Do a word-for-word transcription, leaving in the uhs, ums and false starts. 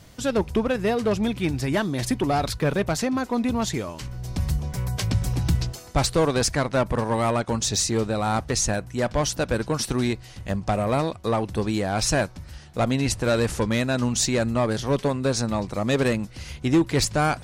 onze d'octubre del dos mil quinze. Hi ha més titulars que repassem a continuació. Pastor descarta prorrogar la concessió de la A P set i aposta per construir en paral·lel l'autovia A set. La ministra de Foment anuncia noves rotondes en el tram ebrenc i diu que està